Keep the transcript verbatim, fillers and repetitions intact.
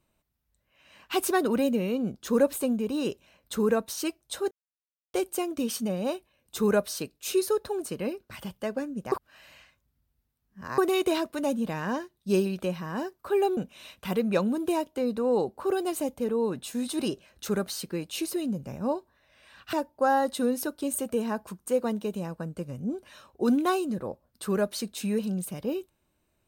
하지만 올해는 졸업생들이 졸업식 초대장 대신에 졸업식 취소 통지를 받았다고 합니다. 코넬 대학뿐 아니라 예일대학, 콜롬, 다른 명문대학들도 코로나 사태로 줄줄이 졸업식을 취소했는데요. 학과 존스홉킨스 대학 국제관계대학원 등은 온라인으로 졸업식 주요 행사를